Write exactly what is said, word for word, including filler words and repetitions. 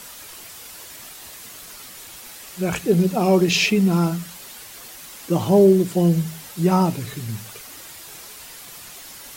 werd in het oude China de hal van Jade genoemd.